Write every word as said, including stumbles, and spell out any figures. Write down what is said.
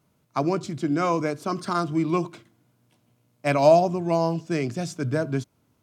I want you to know that sometimes we look at all the wrong things. That's the devil.